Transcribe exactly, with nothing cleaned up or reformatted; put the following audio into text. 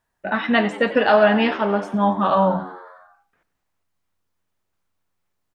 فاحنا الستيب الاولانيه خلصناها اه.